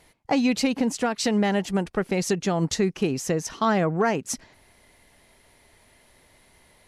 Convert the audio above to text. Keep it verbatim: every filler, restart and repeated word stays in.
A U T Construction Management Professor John Tukey says higher rates